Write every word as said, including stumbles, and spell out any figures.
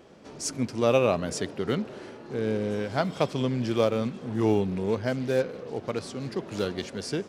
Sıkıntılara rağmen sektörün hem katılımcıların yoğunluğu hem de operasyonun çok güzel geçmesi